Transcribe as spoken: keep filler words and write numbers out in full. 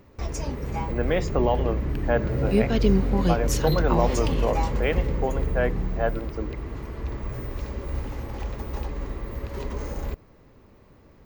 In de meeste landen scheiden ze recht, maar in sommige landen, zoals het Verenigd Koninkrijk, scheiden ze links.